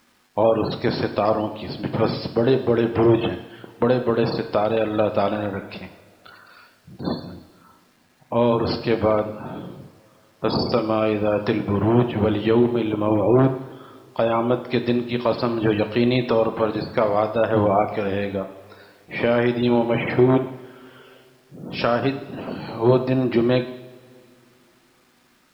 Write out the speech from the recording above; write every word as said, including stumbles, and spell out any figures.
और उसके सितारों की, इसमें बस बड़े बड़े बुरुज हैं, बड़े बड़े सितारे अल्लाह ताला ने रखे। और उसके बाद अस्समाई ज़ातिल बुरूज वल यौमिल मौऊद, क़यामत के दिन की कसम जो यकीनी तौर पर जिसका वादा है वो आके रहेगा। शाहिदी व मशहूद, शाहिद वो दिन जुमे